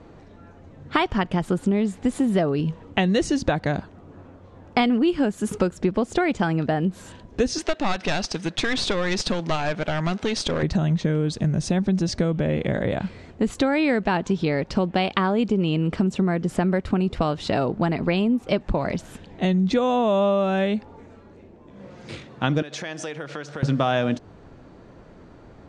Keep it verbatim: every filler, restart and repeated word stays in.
Hi, podcast listeners. This is Zoe. And this is Becca. And we host the Spokespeople storytelling events. This is the podcast of the true stories told live at our monthly storytelling shows in the San Francisco Bay Area. The story you're about to hear, told by Allie Deneen, comes from our December twenty twelve show, When It Rains, It Pours. Enjoy! I'm going to translate her first person bio into